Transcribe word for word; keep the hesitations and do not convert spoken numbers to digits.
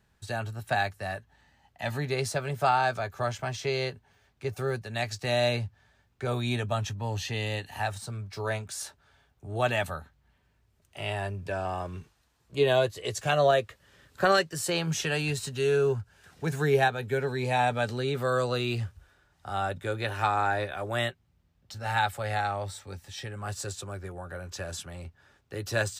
It's down to the fact that every day seventy-five, I crush my shit, get through it the next day, go eat a bunch of bullshit, have some drinks, whatever. And, um, you know, it's it's kind of like kind of like the same shit I used to do with rehab. I'd go to rehab, I'd leave early, uh, I'd go get high. I went to the halfway house with the shit in my system like they weren't going to test me. They tested